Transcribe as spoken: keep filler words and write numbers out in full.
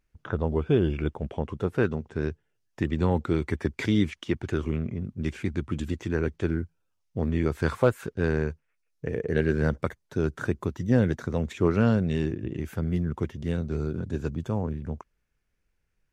très angoissé, et je le comprends tout à fait. Donc, c'est, c'est évident que, que cette crise, qui est peut-être une, une des crises les plus difficiles à laquelle on a eu à faire face, euh, elle a des impacts très quotidiens, elle est très anxiogène et, et famine le quotidien de, des habitants. Et donc,